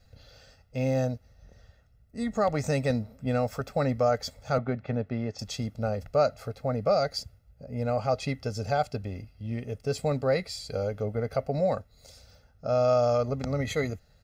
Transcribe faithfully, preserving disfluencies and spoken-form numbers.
And you're probably thinking, you know, for twenty bucks, how good can it be? It's a cheap knife. But for twenty bucks, you know, how cheap does it have to be? You, if this one breaks, uh, go get a couple more. Uh, let me let me show you the.